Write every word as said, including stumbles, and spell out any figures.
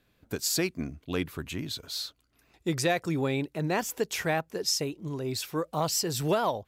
that Satan laid for Jesus. Exactly, Wayne. And that's the trap that Satan lays for us as well.